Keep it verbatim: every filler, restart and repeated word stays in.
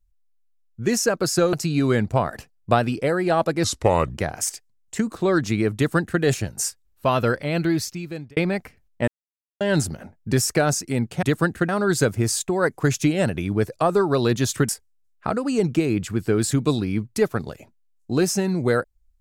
This episode to you in part by the Areopagus Podcast. Two clergy of different traditions, Father Andrew Stephen Damick and Landsman, discuss in different encounters of historic Christianity with other religious traditions. How do we engage with those who believe differently? Listen where